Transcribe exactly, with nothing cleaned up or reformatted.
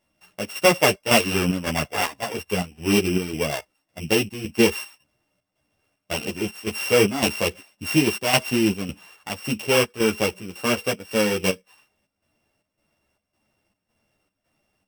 Like, stuff like that, you remember, I'm like, wow, that was done really, really well. And they do this. Like, it, it's, it's so nice. Like, you see the statues, and I see characters, like, through the first episode that